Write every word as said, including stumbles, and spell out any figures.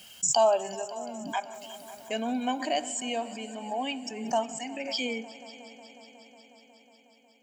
histórias. Eu não, eu não, não cresci ouvindo muito, então sempre que